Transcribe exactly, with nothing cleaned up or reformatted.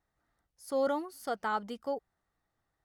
सोह्रौँ शताब्दीको